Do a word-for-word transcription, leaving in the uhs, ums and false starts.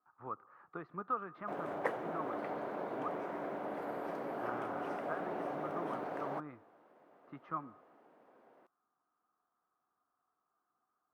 Вот. То есть мы тоже чем-то новые. Вот. Даже если мы думаем, что мы течем